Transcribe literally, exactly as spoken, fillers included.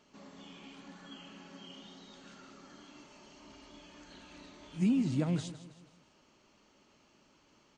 These youngsters